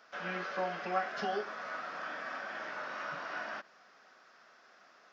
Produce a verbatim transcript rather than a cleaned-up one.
New from Blackpool.